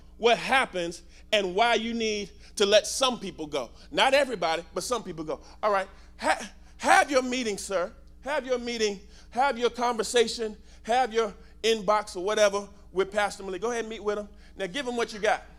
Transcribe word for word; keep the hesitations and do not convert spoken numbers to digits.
what happens and why you need to let some people go. Not everybody, but some people go. All right, ha- have your meeting, sir. Have your meeting, have your conversation, have your inbox or whatever with Pastor Malik. Go ahead and meet with him. Now give him what you got.